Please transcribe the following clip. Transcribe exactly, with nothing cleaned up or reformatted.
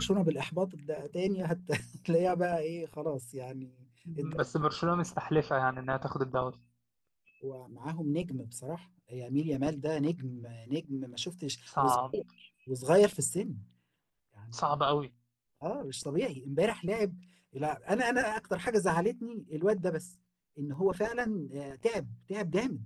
برشلونة بالإحباط ده تاني هت- هتلاقيها بقى إيه خلاص يعني. الد- بس برشلونة مستحلفة يعني إنها تاخد الدوري. ومعاهم نجم بصراحة، يميل يامال ده نجم نجم ما شفتش، صعب. وصغير وصغير في السن يعني. صعب قوي. اه مش طبيعي امبارح لعب. لا انا انا اكتر حاجه زعلتني الواد ده بس، ان هو فعلا آه، تعب تعب جامد.